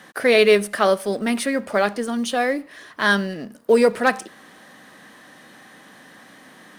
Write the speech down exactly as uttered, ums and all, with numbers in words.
creative, colorful. Make sure your product is on show, um, or your product